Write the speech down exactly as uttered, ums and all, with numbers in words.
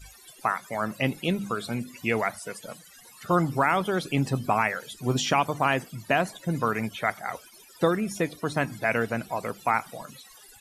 platform and in-person P O S system. Turn browsers into buyers with Shopify's best converting checkout, thirty-six percent better than other platforms.